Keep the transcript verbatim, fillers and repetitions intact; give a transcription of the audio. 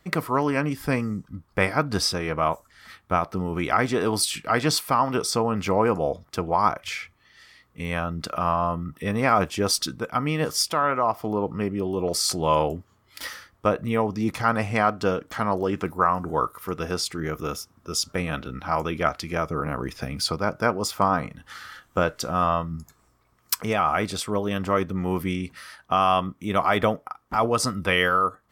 think of really anything bad to say about about the movie. I just, it was I just found it so enjoyable to watch, and um and yeah, it just I mean it started off a little maybe a little slow, but you know you kind of had to kind of lay the groundwork for the history of this this band and how they got together and everything. So that that was fine, but um yeah, I just really enjoyed the movie. Um, you know, I don't I wasn't there